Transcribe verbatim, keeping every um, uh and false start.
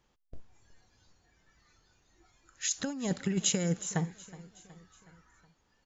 что не отключается